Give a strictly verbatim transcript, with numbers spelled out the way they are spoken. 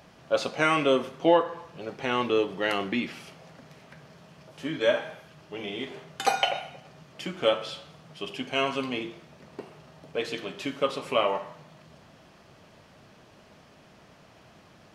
That's a pound of pork and a pound of ground beef. To that, we need two cups, so it's two pounds of meat, basically two cups of flour,